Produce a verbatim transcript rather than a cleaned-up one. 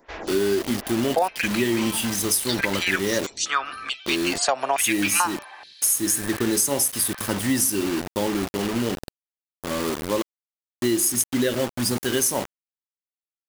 euh, il te montre qu'il y a une utilisation dans la vie réelle. C'est des connaissances qui se traduisent dans le, dans le monde. Euh, voilà. C'est ce qui les rend plus intéressants.